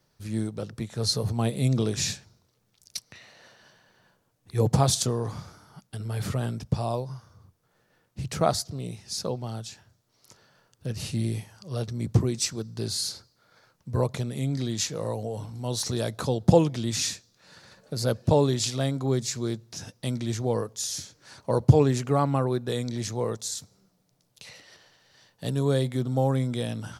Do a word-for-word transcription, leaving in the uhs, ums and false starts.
you, but because of my English, your pastor and my friend Paul, he trusts me so much that he let me preach with this broken English, or mostly I call Polglish, as a Polish language with English words, or Polish grammar with the English words. Anyway, good morning and